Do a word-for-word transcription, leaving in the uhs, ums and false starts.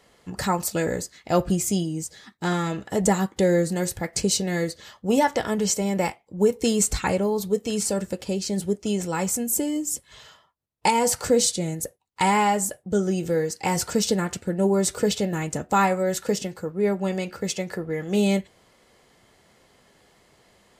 counselors, L P Cs, um, doctors, nurse practitioners. We have to understand that with these titles, with these certifications, with these licenses, as Christians, as believers, as Christian entrepreneurs, Christian nine to fivers, Christian career women, Christian career men,